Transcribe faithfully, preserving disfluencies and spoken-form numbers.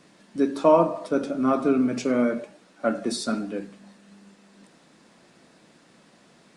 They thought that another meteorite had descended.